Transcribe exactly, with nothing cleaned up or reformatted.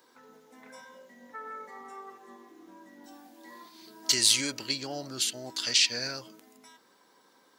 Tes yeux brillants me sont très chers.